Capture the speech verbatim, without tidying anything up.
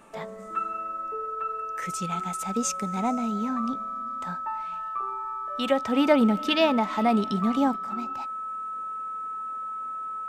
クジラが寂しくならないようにと色とりどりのきれいな花に祈りを込めて